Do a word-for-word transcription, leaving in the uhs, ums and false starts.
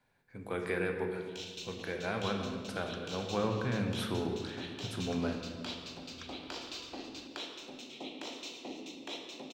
En cualquier época, porque era, bueno, o sea, era un juego que en su, en su momento